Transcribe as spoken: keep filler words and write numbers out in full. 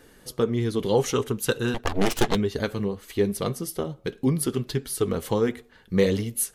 was bei mir hier so draufsteht auf dem Zettel. Bei mir steht nämlich einfach nur vierundzwanzigster mit unseren Tipps zum Erfolg, mehr Leads